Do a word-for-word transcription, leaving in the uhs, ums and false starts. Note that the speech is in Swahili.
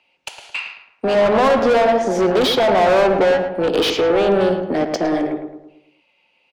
Mia moja zidisha na robo ni ishirini na tano.